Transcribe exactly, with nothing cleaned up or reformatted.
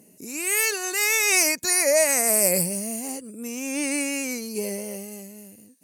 You lifted me, yeah.